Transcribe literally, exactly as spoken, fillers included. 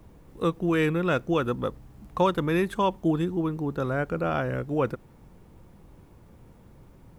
เออกูเองนั่นแหละกูอาจจะแบบเขาจะไม่ได้ชอบกูที่กูเป็นกูแต่แรกก็ได้อะกูอาจจะ